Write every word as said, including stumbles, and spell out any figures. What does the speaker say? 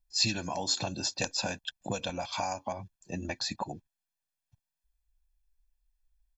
Ziel im Ausland ist derzeit Guadalajara in Mexiko.